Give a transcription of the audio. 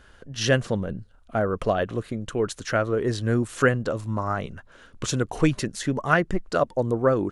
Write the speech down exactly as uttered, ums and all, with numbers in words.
"Gentleman," I replied, looking towards the traveller, "is no friend of mine, but an acquaintance whom I picked up on the road